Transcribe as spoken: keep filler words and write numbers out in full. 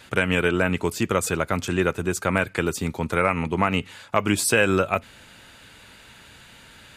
Premier ellenico Tsipras e la cancelliera tedesca Merkel si incontreranno domani a Bruxelles. A